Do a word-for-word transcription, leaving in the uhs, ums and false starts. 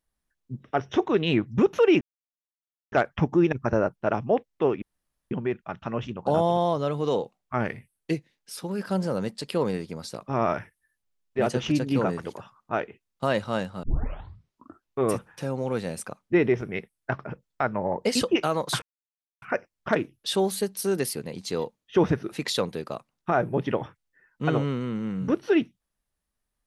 あ、特に物理が得意な方だったら、もっと読める、あ、楽しいのかなと思って。ああ、なるほど。はい。え、そういう感じなんだ。めっちゃ興味出てきました。はい。で、めあちとゃくちゃ心理興味出学てときた。か。はい。はいはいはい。う絶ん。対おもろいじゃないですか。でですね、なんか、あの、え、しょ、いあの、しはい、はい、小説ですよね、一応。小説。フィクションというか。はい、もちろん。あうんうんの、うんうん。物理っ